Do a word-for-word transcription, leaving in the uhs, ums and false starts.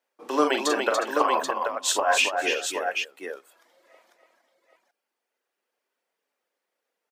Bloomington slash give.